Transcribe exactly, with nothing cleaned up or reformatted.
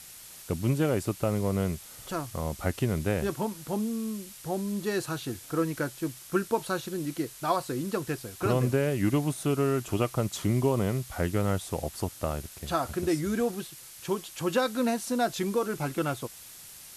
그러니까 문제가 있었다는 거는 자, 어, 밝히는데 범, 범, 범죄 사실 그러니까 좀 불법 사실은 이렇게 나왔어요. 인정됐어요. 그런데, 그런데 유료 부스를 조작한 증거는 발견할 수 없었다 이렇게. 자, 밝혔어요. 근데 유료 부스 조, 조작은 했으나 증거를 발견할 수 없.